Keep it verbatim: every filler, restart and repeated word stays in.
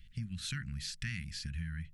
"He will certainly stay," said Harry.